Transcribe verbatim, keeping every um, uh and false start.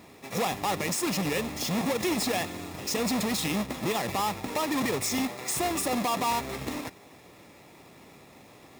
换二百四十元提货地券，详情垂询零二八八六六七三三八八。